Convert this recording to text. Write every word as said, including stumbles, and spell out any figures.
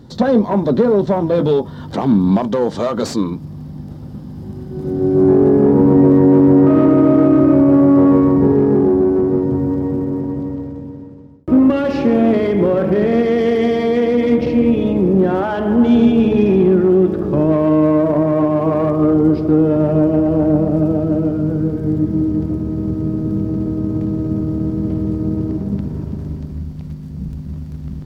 Time on the Gill phone label from Murdo Ferguson.